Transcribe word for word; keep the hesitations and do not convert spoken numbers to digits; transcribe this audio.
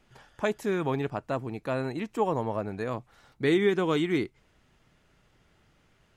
파이트 머니를 받다 보니까 일 조가 넘어갔는데요. 메이웨더가 일 위,